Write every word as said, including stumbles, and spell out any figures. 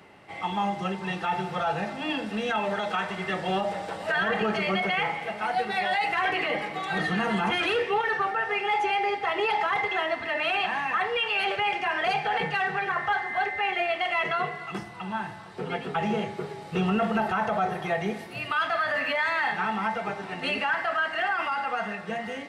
அம்மாவும் தோழி பிள்ளையும் காட்டுக்கு போறாங்க. நீ அவளோட காட்டுக்கிட்டே போ. மூணு பொம்பளை பிள்ளைங்களா சேர்ந்து தனியா காட்டுக்குள்ள அனுப்புறவே. அன்னைக்கு ஏழு பேர் இருக்காங்களே, துணைக்கு அனுப்புறது அப்பாவுக்கு பொறுப்பே இல்லை. என்ன காரணம்? அம்மா அடியே, நீ முன்ன பின்ன காட்ட பாத்திருக்கியாடி? நீ மாட்ட பாத்திருக்கியா? நான் மாட்ட பாத்திருக்கேன். நீ காட்ட பாத்திருக்க, நான் மாட்ட பாத்திருக்கேன்.